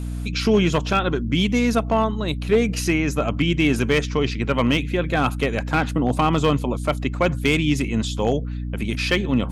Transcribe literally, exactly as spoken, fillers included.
show you are chatting about B-days apparently. Craig says that a B-day is the best choice you could ever make for your gaff. Get the attachment off Amazon for like fifty quid, very easy to install. If you get shite on your